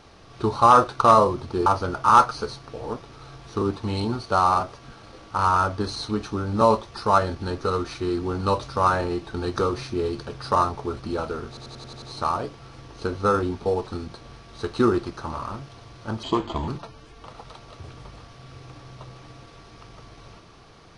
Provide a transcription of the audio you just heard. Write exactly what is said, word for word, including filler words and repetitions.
To hard code this as an access port, so it means that uh, this switch will not try and negotiate, will not try to negotiate a trunk with the other side. It's a very important security command. And second,